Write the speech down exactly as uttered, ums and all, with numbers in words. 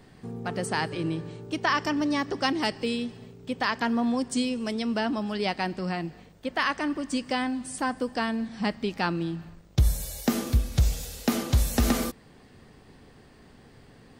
Pada saat ini kita akan menyatukan hati, kita akan memuji, menyembah, memuliakan Tuhan. Kita akan pujikan, satukan hati kami.